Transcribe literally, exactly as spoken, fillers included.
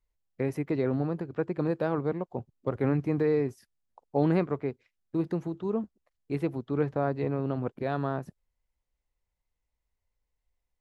Es decir, que llega un momento que prácticamente te vas a volver loco, porque no entiendes, o un ejemplo, que tuviste un futuro y ese futuro estaba lleno de una mujer que amas,